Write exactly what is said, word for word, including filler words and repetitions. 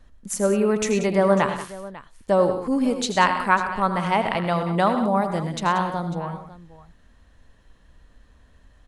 So you were treated ill enough. Though who hit you that crack upon the head, I know no more than a child unborn.